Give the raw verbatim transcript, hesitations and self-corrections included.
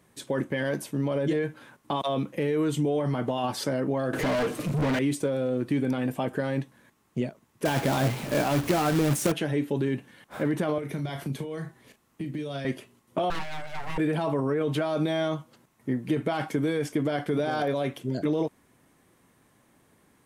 supportive parents from what I yeah. do. Um, it was more my boss at work uh, when I used to do the nine to five grind. Yeah. That guy. Uh, God, man, such a hateful dude. Every time I would come back from tour, he'd be like, oh, I need to have a real job now. You get back to this, get back to that. Yeah. Like, yeah. your little